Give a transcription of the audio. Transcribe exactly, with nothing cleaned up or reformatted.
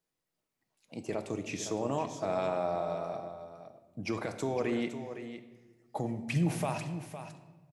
I tiratori ci sono, uh, giocatori con più fatti